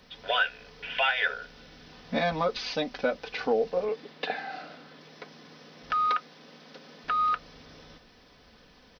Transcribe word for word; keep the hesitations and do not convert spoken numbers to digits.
One, fire. And let's sink that patrol boat.